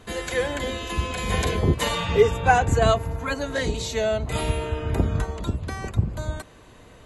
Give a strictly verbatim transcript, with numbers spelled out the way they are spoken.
The journey is about self-preservation.